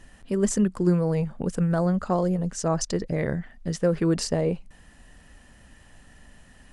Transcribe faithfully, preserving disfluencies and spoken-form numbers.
He listened gloomily, with a melancholy and exhausted air, as though he would say,